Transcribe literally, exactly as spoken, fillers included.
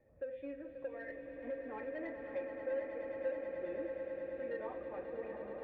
So she's a skirt, and it's not even a tight skirt, it's just loose, so you're not constantly having to